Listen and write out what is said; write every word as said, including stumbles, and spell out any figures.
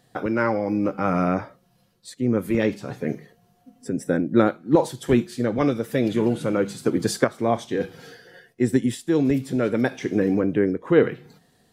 We're now on uh, Schema V eight, I think, since then. Lots of tweaks. You know, one of the things you'll also notice that we discussed last year is that you still need to know the metric name when doing the query.